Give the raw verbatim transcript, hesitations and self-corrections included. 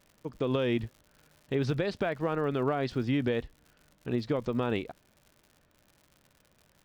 took the lead. He was the best back runner in the race with You Bet, and he's got the money.